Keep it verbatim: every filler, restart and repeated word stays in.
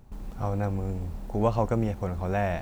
เอานะมึงกูว่าเขาก็มีเหตุผลของเขาแหละ